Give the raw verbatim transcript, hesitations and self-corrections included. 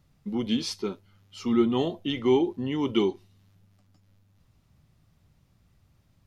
bouddhiste sous le nom Igo Nyūdō.